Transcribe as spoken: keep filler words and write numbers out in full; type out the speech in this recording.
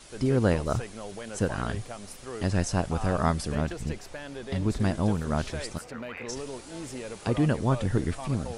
"Dear Layla," said I, as I sat with her arms around me, and with my own around her slim. "I do not want to hurt your feelings,